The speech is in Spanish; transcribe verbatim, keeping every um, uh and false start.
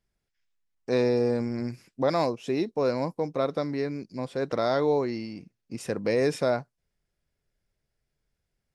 Em, bueno, sí, podemos comprar también, no sé, trago y, y cerveza.